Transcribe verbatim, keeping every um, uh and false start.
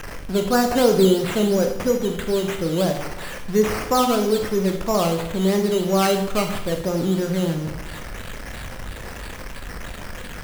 The plateau being somewhat tilted towards the west, this spot on which we had paused commanded a wide prospect on either hand.